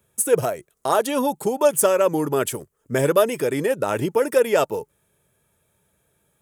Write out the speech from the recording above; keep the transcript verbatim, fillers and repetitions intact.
નમસ્તે ભાઈ, આજે હું ખૂબ જ સારા મૂડમાં છું. મહેરબાની કરીને દાઢી પણ કરી આપો.